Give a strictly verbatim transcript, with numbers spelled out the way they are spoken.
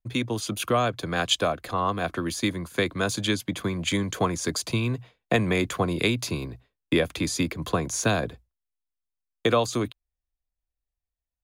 People subscribed to Match dot com after receiving fake messages between June twenty sixteen and May twenty eighteen, the F T C complaint said. It also